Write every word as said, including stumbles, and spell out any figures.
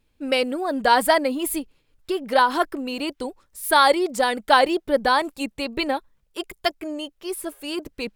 ਮੈਨੂੰ ਅੰਦਾਜ਼ਾ ਨਹੀਂ ਸੀ ਕੀ ਗ੍ਰਾਹਕ ਮੇਰੇ ਤੋਂ ਸਾਰੀ ਜਾਣਕਾਰੀ ਪ੍ਰਦਾਨ ਕੀਤੇ ਬਿਨਾਂ ਇੱਕ ਤਕਨੀਕੀ ਸਫੈਦ ਪੇਪਰ